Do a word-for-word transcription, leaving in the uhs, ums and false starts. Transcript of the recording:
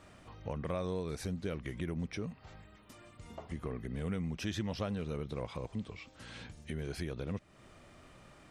honrado, decente, al que quiero mucho y con el que me unen muchísimos años de haber trabajado juntos. Y me decía, tenemos